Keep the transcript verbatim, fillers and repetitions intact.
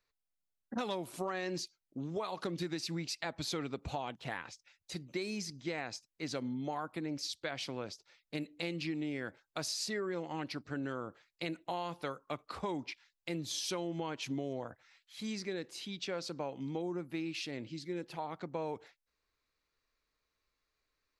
Hello, friends. Welcome to this week's episode of the podcast. Today's guest is a marketing specialist, an engineer, a serial entrepreneur, an author, a coach, and so much more. He's going to teach us about motivation. He's going to talk about